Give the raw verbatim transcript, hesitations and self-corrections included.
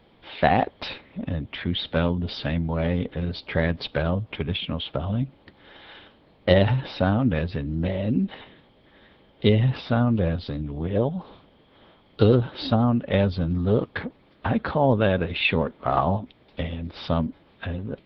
fat, and true spelled the same way as trad spelled, traditional spelling. Eh sound as in men. Eh sound as in will. Uh sound as in look. I call that a short vowel, and some uh,